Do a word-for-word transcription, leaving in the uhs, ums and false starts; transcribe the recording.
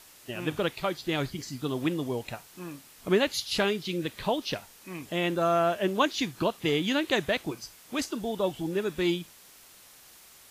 now. Mm. They've got a coach now who thinks he's going to win the World Cup. Mm. I mean, that's changing the culture. Mm. And uh, and once you've got there, you don't go backwards. Western Bulldogs will never be